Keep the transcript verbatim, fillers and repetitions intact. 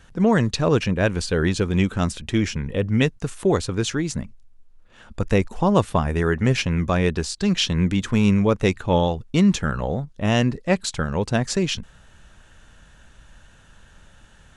The more intelligent adversaries of the new Constitution admit the force of this reasoning, but they qualify their admission by a distinction between what they call internal and external taxation.